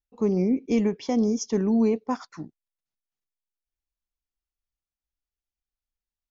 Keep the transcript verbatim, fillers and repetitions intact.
reconnu et le pianiste loué partout.